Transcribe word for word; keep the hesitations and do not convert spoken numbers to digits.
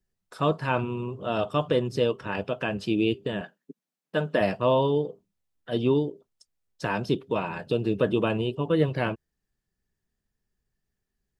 เขาทำเอ่อเขาเป็นเซลล์ขายประกันชีวิตเนี่ยตั้งแต่เขาอายุสามสิบกว่าจนถึงปัจจุบันนี้เขาก็ยังทำ